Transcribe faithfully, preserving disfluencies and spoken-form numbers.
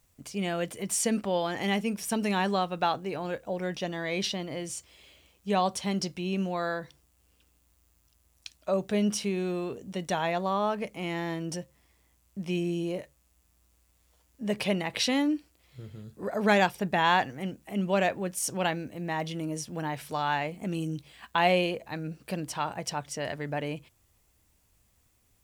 It's, you know, it's it's simple. And, and I think something I love about the older, older generation is y'all tend to be more open to the dialogue and the the connection mm-hmm. r- right off the bat. And and what I, what's what I'm imagining is when I fly. I mean, I I'm gonna talk. I talk to everybody.